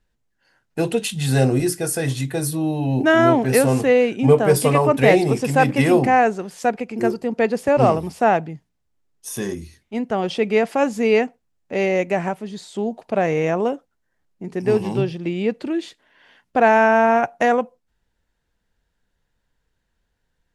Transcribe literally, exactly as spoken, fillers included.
Eu tô te dizendo isso, que essas dicas o, o meu Não, eu personal, sei. o meu Então, o que que personal acontece? trainer Você que me sabe que aqui em deu, casa, você sabe que aqui em casa eu eu, tenho um pé de acerola, não hum, sabe? sei. Então, eu cheguei a fazer eh, garrafas de suco para ela, entendeu? De dois Uhum. litros, para ela